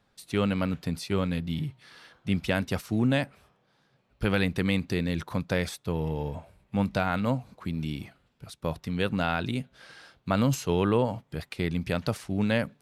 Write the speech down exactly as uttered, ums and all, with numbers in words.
gestione e manutenzione di, di impianti a fune, prevalentemente nel contesto montano, quindi per sport invernali, ma non solo, perché l'impianto a fune